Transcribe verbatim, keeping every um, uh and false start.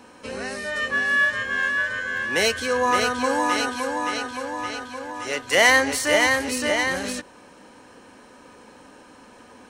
Make you wanna make move, make you, make you, make you, you dance, dance, dance.